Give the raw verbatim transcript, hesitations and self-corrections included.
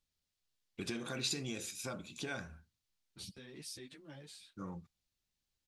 Eu tenho calistenia, você sabe o que que é? Sei, sei demais. Não.